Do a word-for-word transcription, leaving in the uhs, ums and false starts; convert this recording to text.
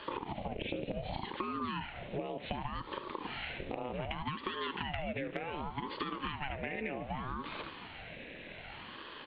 well set up. Uh, another thing you can do, Bill, instead of having a manual valve,